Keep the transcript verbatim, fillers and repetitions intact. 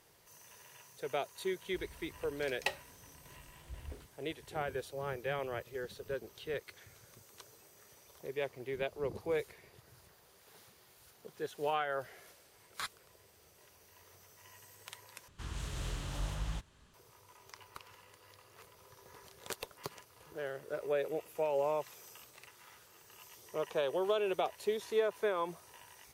to about two cubic feet per minute. I need to tie this line down right here so it doesn't kick. Maybe I can do that real quick with this wire. There, that way it won't fall off. Okay, we're running about two C F M